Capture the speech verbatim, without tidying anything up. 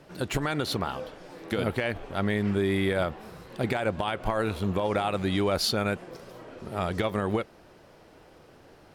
A tremendous amount. Good. Okay? I mean, the uh, I got a bipartisan vote out of the U S Senate. Uh, Governor Whip